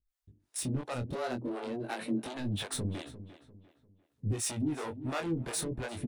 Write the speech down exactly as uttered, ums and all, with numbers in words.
sino para toda la comunidad argentina en Jacksonville. Decidido, Mario empezó a planificar